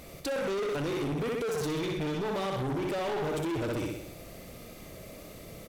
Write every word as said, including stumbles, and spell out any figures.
ટર્બે અને ઇન્વેક્ટસ જેવી ફિલ્મોમાં ભૂમિકાઓ ભજવી હતી.